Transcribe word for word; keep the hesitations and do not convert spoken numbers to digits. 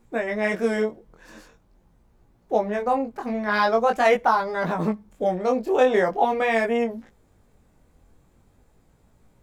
แต่ยังไงคือผมยังต้องทำงานแล้วก็ใช้ตังค์นะครับผมต้องช่วยเหลือพ่อแม่ที่